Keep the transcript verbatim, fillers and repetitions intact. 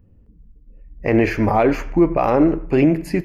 Eine Schmalspurbahn bringt sie